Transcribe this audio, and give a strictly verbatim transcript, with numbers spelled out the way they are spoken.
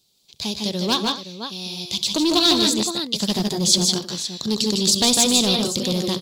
タイトルは、えー、炊き込みご飯でした。いかがだったでしょうか。この曲にスパイスメールを送ってくれた